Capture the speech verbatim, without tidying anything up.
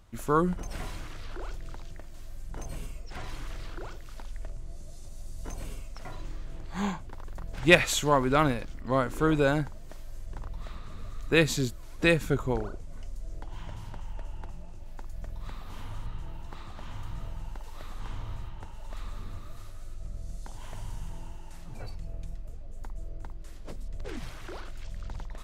You through? Yes, right, we've done it. Right, through there. This is difficult.